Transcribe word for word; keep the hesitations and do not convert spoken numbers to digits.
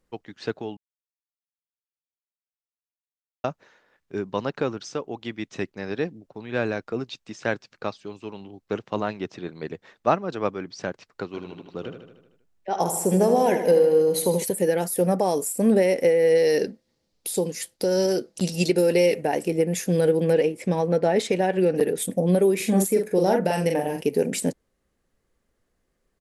çok yüksek olduğunda e, bana kalırsa o gibi teknelere bu konuyla alakalı ciddi sertifikasyon zorunlulukları falan getirilmeli. Var mı acaba böyle bir sertifika zorunlulukları? Ya aslında var. Ee, sonuçta federasyona bağlısın ve e, sonuçta ilgili böyle belgelerini şunları bunları eğitim alına dair şeyler gönderiyorsun. Onlar o işi nasıl yapıyorlar ben de merak ediyorum. İşte